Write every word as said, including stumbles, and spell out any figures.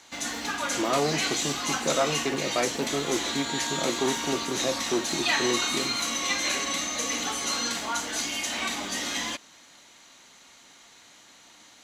Marvin versucht sich daran, den erweiterten euklidischen Algorithmus in Haskell zu implementieren.